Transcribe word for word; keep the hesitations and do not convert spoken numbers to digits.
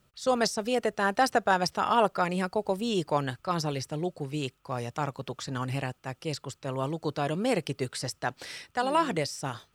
Suomessa vietetään tästä päivästä alkaen ihan koko viikon kansallista lukuviikkoa ja tarkoituksena on herättää keskustelua lukutaidon merkityksestä. Täällä Lahdessa